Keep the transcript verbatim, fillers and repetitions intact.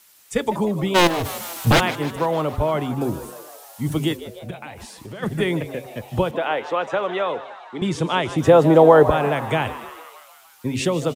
Typical being black and throwing a party move. You forget the ice, everything but the ice. So I tell him, yo, we need some ice. He tells me, don't worry about it, I got it. And he shows up